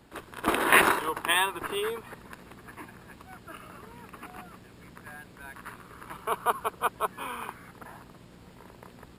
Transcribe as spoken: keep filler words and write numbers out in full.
Do a pan of the team.